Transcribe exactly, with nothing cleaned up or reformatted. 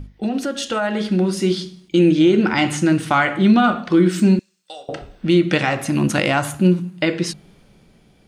Umsatzsteuerlich muss ich in jedem einzelnen Fall immer prüfen, ob, wie bereits in unserer ersten Episode